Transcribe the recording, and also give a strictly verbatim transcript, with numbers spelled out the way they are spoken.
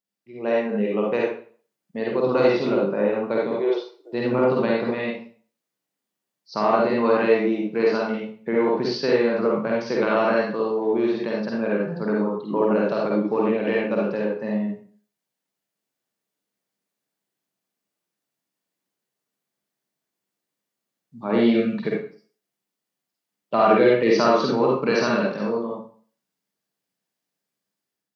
एक लाइन में देख लो फिर। मेरे को थोड़ा इशू लगता है उनका, क्योंकि दिन भर तो बैंक में सारा दिन वो रहेगी परेशानी, फिर ऑफिस से मतलब बैंक से घर आ रहे हैं तो वो भी उसी टेंशन में रहते हैं, थोड़े बहुत लोड रहता है, कभी कॉलिंग अटेंड करते रहते हैं। भाई उनके टारगेट के हिसाब से बहुत परेशान रहते हैं वो तो।